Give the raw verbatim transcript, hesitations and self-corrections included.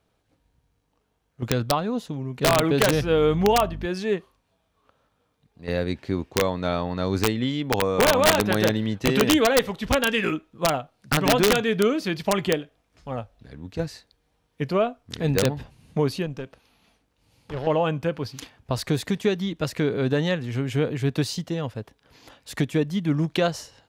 Lucas Barrios ou Lucas non, du Lucas P S G euh, Moura du P S G. Et avec euh, quoi on a, on a oseille libre, euh, ouais, on voilà, a des moyens limités. On te dit, voilà, il faut que tu prennes un des deux. Voilà. Un tu prends un des deux, c'est, tu prends lequel voilà. Bah, Lucas. Et toi Ntep. Moi aussi Ntep. Et Roland Ntep aussi. Parce que ce que tu as dit, parce que euh, Daniel, je, je, je vais te citer en fait. Ce que tu as dit de Lucas